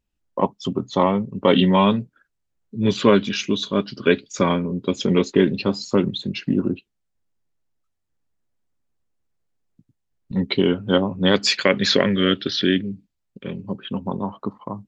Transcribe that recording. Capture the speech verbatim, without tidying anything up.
abzubezahlen. Und bei Iman musst du halt die Schlussrate direkt zahlen. Und das, wenn du das Geld nicht hast, ist halt ein bisschen schwierig. Okay, ja. Ne, hat sich gerade nicht so angehört, deswegen ähm, habe ich nochmal nachgefragt.